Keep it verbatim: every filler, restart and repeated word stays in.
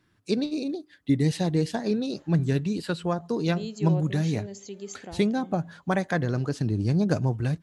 Ini ini di desa-desa ini menjadi sesuato yang Vigi membudaya. odnošenje s Sehingga registratom. apa? Mereka dalam kesendiriannya nggak mau belajar.